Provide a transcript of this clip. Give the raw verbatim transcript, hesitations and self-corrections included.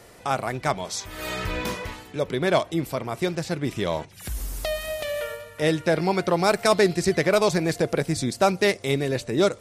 Arrancamos. Lo primero, información de servicio. El termómetro marca veintisiete grados en este preciso instante en el exterior.